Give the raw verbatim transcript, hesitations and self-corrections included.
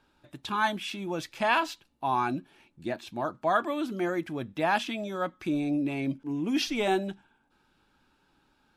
At the time she was cast on Get Smart, Barbara was married to a dashing European named Lucien